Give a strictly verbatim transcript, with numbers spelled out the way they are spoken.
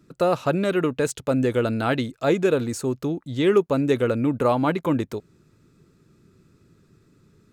ಭಾರತ ಹನ್ನೆರೆಡು ಟೆಸ್ಟ್ ಪಂದ್ಯಗಳನ್ನಾಡಿ ಐದರಲ್ಲಿ ಸೋತು, ಏಳು ಪಂದ್ಯಗಳನ್ನು ಡ್ರಾ ಮಾಡಿಕೊಂಡಿತು.